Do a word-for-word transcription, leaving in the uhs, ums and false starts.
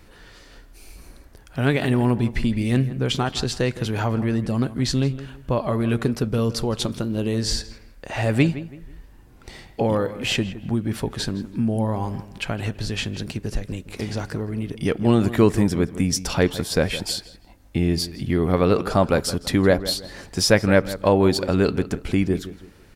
I don't think anyone will be PBing their snatch this day because we haven't really done it recently. But are we looking to build towards something that is heavy, or should we be focusing more on trying to hit positions and keep the technique exactly where we need it? Yeah, one of the cool things about these types of sessions is you have a little complex of two reps. The second rep's always a little bit depleted